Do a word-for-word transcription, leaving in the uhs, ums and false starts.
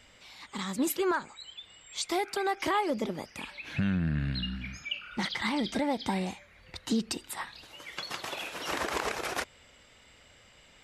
Razmisli malo. Šta je to na kraju drveta? Hmm. Na kraju drveta je ptičica.